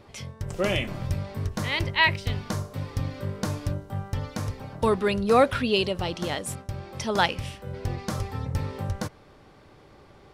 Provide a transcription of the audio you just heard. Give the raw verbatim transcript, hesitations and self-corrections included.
Frame. And action. Or bring your creative ideas to life.